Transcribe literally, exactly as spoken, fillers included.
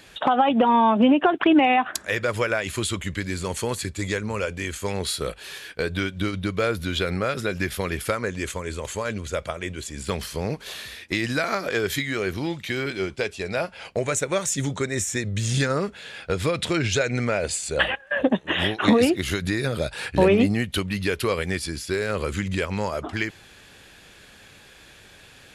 Je travaille dans une école primaire. Eh ben voilà, il faut s'occuper des enfants. C'est également la défense de, de, de base de Jeanne Maz. Elle défend les femmes, elle défend les enfants. Elle nous a parlé de ses enfants. Et là, euh, figurez-vous que euh, Tatiana, on va savoir si vous connaissez bien votre Jeanne Maz. Vous, oui. Ce que je veux dire, la oui. minute obligatoire et nécessaire, vulgairement appelée